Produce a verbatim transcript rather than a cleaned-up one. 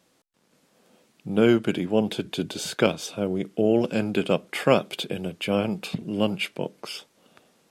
Nobody wanted to discuss how we all ended up trapped in a giant lunchbox.